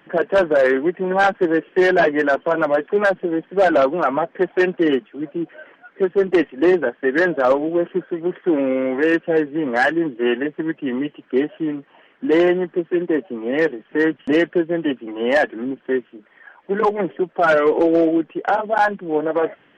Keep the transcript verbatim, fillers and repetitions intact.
khathazayo ukuthi nxa sebesela ke laphana bacina sebesiba la kungama percentage ukuthi percentage leza sebenza ukwehlisa ubuhlungu be-H I V ngale indlela esithi mitigation, lenye percentage nge-research, le percentage nge-administration. Kulokungihluphayo okokuthi abantu bona